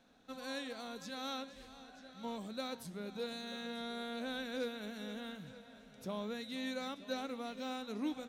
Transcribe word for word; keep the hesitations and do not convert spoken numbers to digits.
ای اجل مهلت بده تا بگیرم در بغل رو